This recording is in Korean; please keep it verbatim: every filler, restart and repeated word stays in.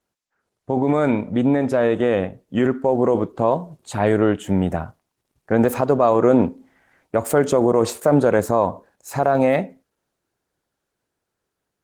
복음은 믿는 자에게 율법으로부터 자유를 줍니다. 그런데 사도 바울은 역설적으로 십삼 절에서 사랑의